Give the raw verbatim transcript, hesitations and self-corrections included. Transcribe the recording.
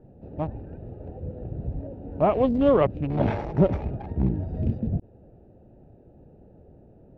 Huh? That was an eruption.